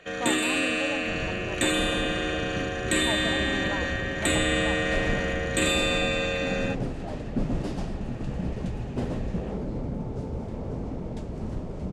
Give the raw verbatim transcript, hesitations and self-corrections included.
ก่อนหน้านี้ก็ยังเห็นทำตัวใครจะไปรู้ล่ะ